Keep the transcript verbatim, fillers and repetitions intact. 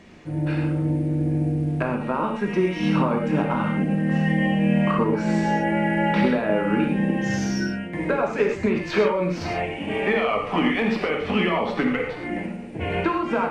Erwarte dich heute Abend. Kuss, Clarice. Das ist nichts für uns. Ja, früh ins Bett, früh aus dem Bett. Du sagst